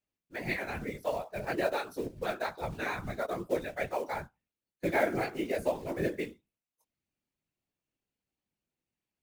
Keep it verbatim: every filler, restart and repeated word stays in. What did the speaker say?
ไม่ให้ขนาดรีสอร์ทแต่ถ้าจะดันสูงมาจากลำน้ำมันก็ต้องควรจะไปเท่ากันคือกลายเป็นว่าที่จะส่งเราไม่ได้ปิด